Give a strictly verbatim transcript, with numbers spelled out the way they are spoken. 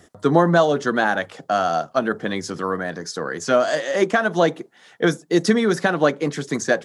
the more melodramatic uh, underpinnings of the romantic story. So it, it kind of like, it was, it to me, it was kind of like interesting set